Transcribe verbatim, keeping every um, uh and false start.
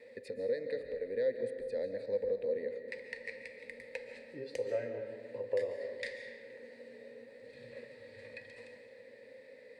На ринках перевіряють у спеціальних лабораторіях. І вставляємо апарат.